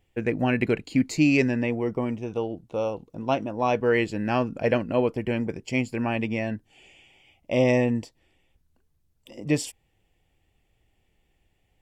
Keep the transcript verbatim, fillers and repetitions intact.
they wanted to go to Q T, and then they were going to the, the Enlightenment libraries, and now I don't know what they're doing, but they changed their mind again. And just